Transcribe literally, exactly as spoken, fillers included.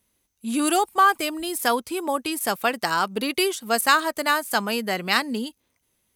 યુરોપમાં તેમની સૌથી મોટી સફળતા બ્રિટિશ વસાહતના સમય દરમિયાનની